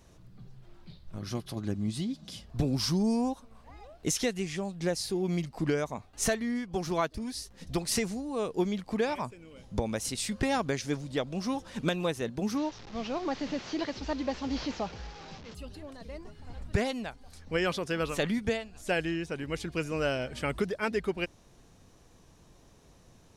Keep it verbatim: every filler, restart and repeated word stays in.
J'entends de la musique. Bonjour. Est-ce qu'il y a des gens de l'assaut aux mille couleurs? Salut, bonjour à tous. Donc c'est vous euh, aux mille couleurs? Ouais, c'est nous, ouais. Bon bah c'est super, bah, je vais vous dire bonjour. Mademoiselle, bonjour. Bonjour, moi c'est Cécile, responsable du bassin d'Ichy-Soir. Et surtout on a Ben. Ben. Oui, enchanté Benjamin. Salut Ben. Salut, salut, moi je suis le président, de la... je suis un, co... un des coprésidents.